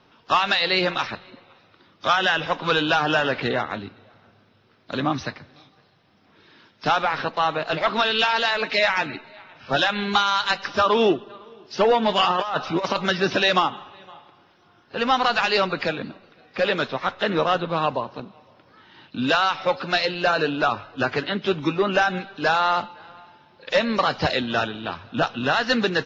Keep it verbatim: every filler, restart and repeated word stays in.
قام إليهم أحد قال الحكم لله لا لك يا علي. الإمام سكت. تابع خطابه الحكم لله لا لك يا علي. فلما أكثروا سووا مظاهرات في وسط مجلس الإمام. الإمام رد عليهم بكلمة، كلمة حق يراد بها باطل. لا حكم إلا لله، لكن أنتم تقولون لا لا إمرة إلا لله. لا، لازم بالنتيجة